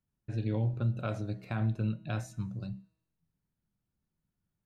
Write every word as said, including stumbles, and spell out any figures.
It reopened as the Camden Assembly.